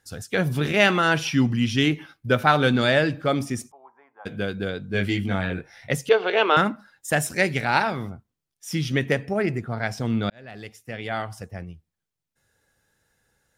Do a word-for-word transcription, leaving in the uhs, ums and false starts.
Est-ce que vraiment je suis obligé de faire le Noël comme c'est supposé de, de, de vivre Noël? Est-ce que vraiment ça serait grave si je ne mettais pas les décorations de Noël à l'extérieur cette année?